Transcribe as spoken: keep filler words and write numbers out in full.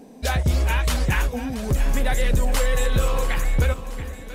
La I A I A U, mira que tú eres loca, pero